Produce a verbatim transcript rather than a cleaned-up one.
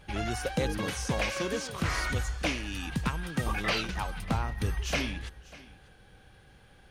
Well, it's the Xmas song. So this Christmas Eve, I'm gonna lay out by the tree.